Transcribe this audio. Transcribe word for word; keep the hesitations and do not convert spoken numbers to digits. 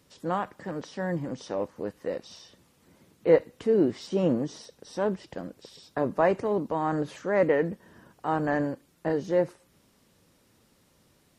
not concern himself with this. It, too, seems substance, a vital bond threaded on an as if